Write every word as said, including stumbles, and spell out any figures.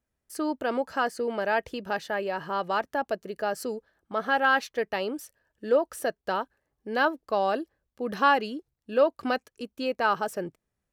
सु प्रमुखासु मराठीभाषायाः वार्तापत्रिकासु महाराष्ट्र टैम्स्, लोक्सत्ता, नव काल्, पुढारी, लोक्मत् इत्येताः सन्ति।